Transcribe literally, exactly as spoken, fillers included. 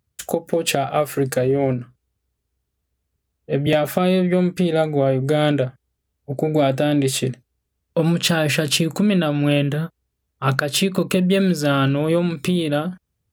Ekikopo kya Africa yoona. Ebyafaayo by'omupiira gwa Uganda oku gwatandikire omu kyasha ky'ikumi na mwenda akakiiko k'ebyemizaano y'omupiira